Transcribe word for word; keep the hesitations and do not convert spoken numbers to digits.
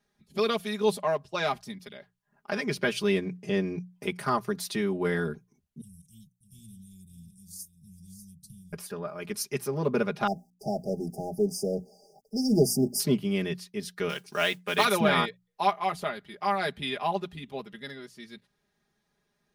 Philadelphia Eagles are a playoff team today. I think especially in, in a conference too, where it's still like it's it's a little bit of a top top heavy conference. So the Eagles sneaking in, it's it's good, right? But by it's the way, not... R- R- sorry, R I P all the people at the beginning of the season.